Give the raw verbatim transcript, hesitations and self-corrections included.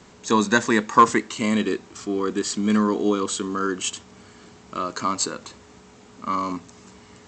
So it's definitely a perfect candidate for this mineral oil submerged uh, concept. Um,